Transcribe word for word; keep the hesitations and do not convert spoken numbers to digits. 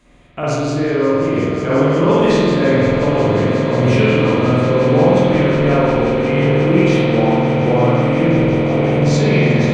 As a zero here. Now we know this is negative always, and we should know that for one to be available in each one, one unit.